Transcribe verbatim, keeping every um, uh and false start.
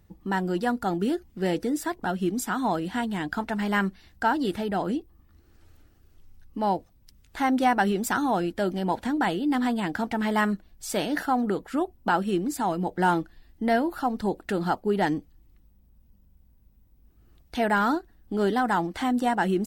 mà người dân cần biết về chính sách bảo hiểm xã hội hai không hai lăm có gì thay đổi. một. Tham gia bảo hiểm xã hội từ ngày một tháng bảy năm hai không hai lăm sẽ không được rút bảo hiểm xã hội một lần nếu không thuộc trường hợp quy định. Theo đó, người lao động tham gia bảo hiểm